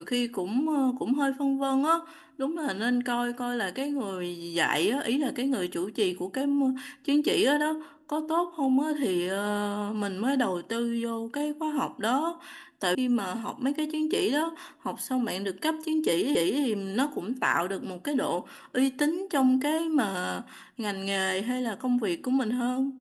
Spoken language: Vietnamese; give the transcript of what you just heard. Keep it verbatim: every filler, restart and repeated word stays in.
khi cũng ờ, cũng hơi phân vân á. Đúng là nên coi coi là cái người dạy á, ý là cái người chủ trì của cái m- chứng chỉ đó đó có tốt không á, thì ờ, mình mới đầu tư vô cái khóa học đó. Tại khi mà học mấy cái chứng chỉ đó, học xong bạn được cấp chứng chỉ thì nó cũng tạo được một cái độ uy tín trong cái mà ngành nghề hay là công việc của mình hơn.